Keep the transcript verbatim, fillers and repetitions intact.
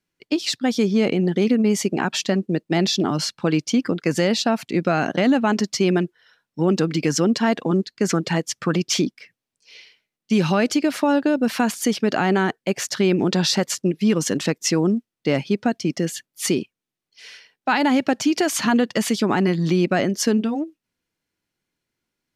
Ich spreche hier in regelmäßigen Abständen mit Menschen aus Politik und Gesellschaft über relevante Themen rund um die Gesundheit und Gesundheitspolitik. Die heutige Folge befasst sich mit einer extrem unterschätzten Virusinfektion, der Hepatitis C. Bei einer Hepatitis handelt es sich um eine Leberentzündung,